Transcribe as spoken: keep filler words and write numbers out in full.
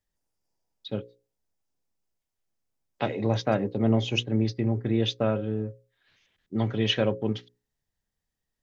certo. Pá, e lá está, eu também não sou extremista e não queria estar, eh, não queria chegar ao ponto.